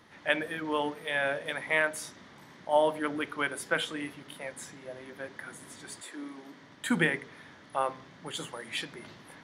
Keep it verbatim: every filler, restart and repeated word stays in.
and it will uh, enhance all of your liquid, especially if you can't see any of it because it's just too too big, um, which is where you should be.